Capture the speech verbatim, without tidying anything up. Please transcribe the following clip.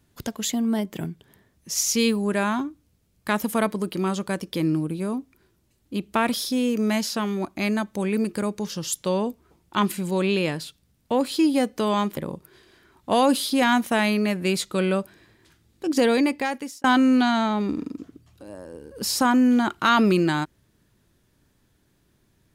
οκτακοσίων μέτρων. Σίγουρα, κάθε φορά που δοκιμάζω κάτι καινούριο, υπάρχει μέσα μου ένα πολύ μικρό ποσοστό αμφιβολίας. Όχι για το άνθρωπο, όχι αν θα είναι δύσκολο. Δεν ξέρω, είναι κάτι σαν, σαν άμυνα.